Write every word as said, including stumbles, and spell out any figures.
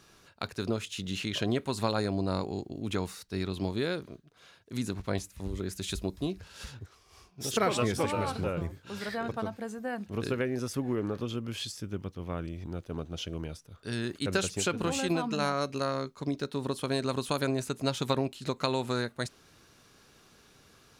aktywności dzisiejsze nie pozwalają mu na u- udział w tej rozmowie. Widzę po państwu, że jesteście smutni. No strasznie szkoda, jesteśmy szkoda. smutni. Pozdrawiamy pana prezydenta. Wrocławianie zasługują na to, żeby wszyscy debatowali na temat naszego miasta. Yy, I też przeprosiny dla, dla Komitetu Wrocławianie dla Wrocławian. Niestety nasze warunki lokalowe, jak państwo